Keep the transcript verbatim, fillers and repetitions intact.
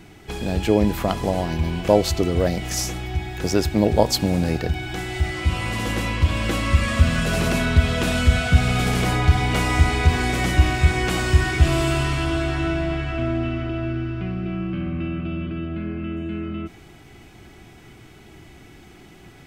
You know, join the front line and bolster the ranks, because there's lots more needed.